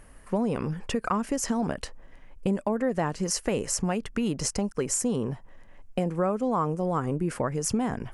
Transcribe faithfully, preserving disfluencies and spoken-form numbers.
William took off his helmet in order that his face might be distinctly seen, and rode along the line before his men.